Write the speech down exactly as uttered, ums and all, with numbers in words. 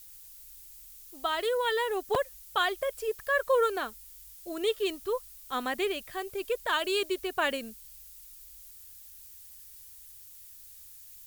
বাড়িওয়ালার ওপর পাল্টা চিৎকার কোরো না। উনি কিন্তু আমাদের এখান থেকে তাড়িয়ে দিতে পারেন।